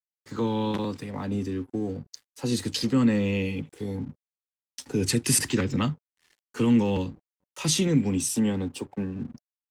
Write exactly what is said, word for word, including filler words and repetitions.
그거 되게 많이 들고 사실 그 주변에 그 그 제트스키라 해야 되나? 그런 거 타시는 분 있으면은 쪼끔